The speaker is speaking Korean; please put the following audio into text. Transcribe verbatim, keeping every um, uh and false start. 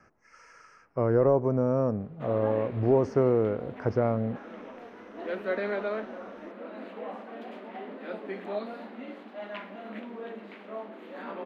어, 여러분은 어, 무엇을 가장